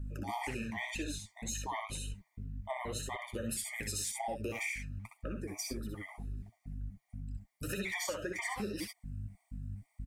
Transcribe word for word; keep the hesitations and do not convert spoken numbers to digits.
Margin branches and scrubs. Oh, scrubs, but it's a small bush. Everything seems real. The thing you have to think